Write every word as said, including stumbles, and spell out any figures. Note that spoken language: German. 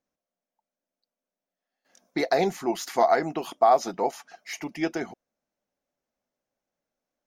Beeinflusst vor allem durch Basedow studierte